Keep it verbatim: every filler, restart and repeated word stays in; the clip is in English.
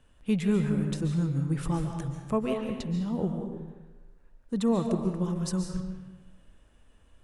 He drew her into the room and we followed them, for we had to know. The door of the boudoir was open.